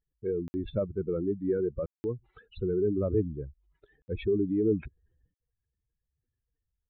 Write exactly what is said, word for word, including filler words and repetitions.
el dissabte per la nit, dia de Pasqua, celebrem la vetlla. Això li diem el